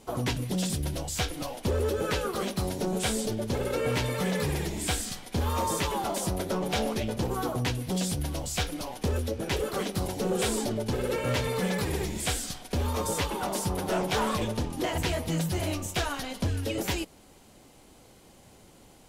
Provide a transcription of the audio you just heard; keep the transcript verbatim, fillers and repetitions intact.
What you sippin' on, sippin' on? Grey Goose, Grey Goose. I'm sippin' on, sippin' on morning. What you sippin' on, sippin' on? Grey Goose, Grey Goose. I'm sippin' on, sippin' on morning. Let's get this thing started. You see.